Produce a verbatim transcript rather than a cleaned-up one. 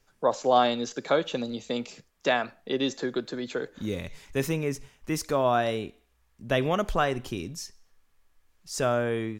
Ross Lyon is the coach, and then you think, damn, it is too good to be true. Yeah. The thing is, this guy, they want to play the kids, so